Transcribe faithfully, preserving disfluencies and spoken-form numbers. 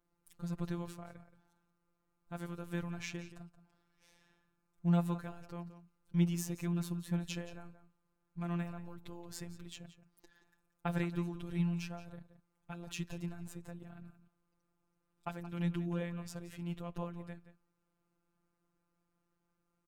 Cosa potevo fare? Avevo davvero una scelta. Un avvocato mi disse che una soluzione c'era, ma non era molto semplice. Avrei dovuto rinunciare alla cittadinanza italiana. Avendone due non sarei finito apolide.